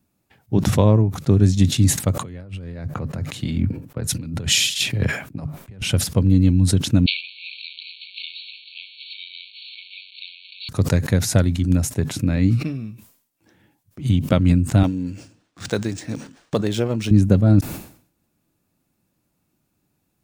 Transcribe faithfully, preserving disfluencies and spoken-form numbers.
utworu, który z dzieciństwa kojarzę jako taki, powiedzmy, dość no, pierwsze wspomnienie muzyczne. Dyskotekę w sali gimnastycznej hmm. i pamiętam, wtedy podejrzewam, że nie zdawałem